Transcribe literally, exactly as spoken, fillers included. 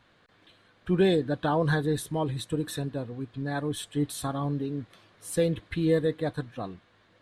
Today the town has a small historic centre with narrow streets surrounding Saint Pierre Cathedral.